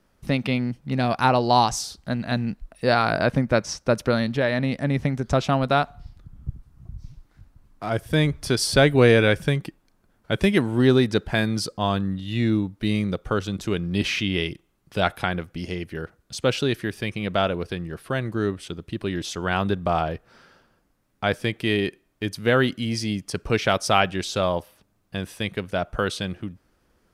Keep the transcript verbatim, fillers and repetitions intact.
thinking, you know, at a loss. And, and yeah, I think that's, that's brilliant. Jay, any, anything to touch on with that? I think to segue it, I think, I think it really depends on you being the person to initiate that kind of behavior, especially if you're thinking about it within your friend groups or the people you're surrounded by. I think it, it's very easy to push outside yourself and think of that person who